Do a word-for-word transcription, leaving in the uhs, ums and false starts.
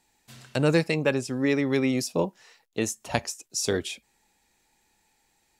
Another thing that is really, really useful is text search.